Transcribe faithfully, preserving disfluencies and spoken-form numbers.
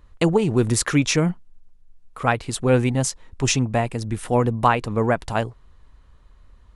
"Away with this creature!" cried his worthiness, pushing back as before the bite of a reptile.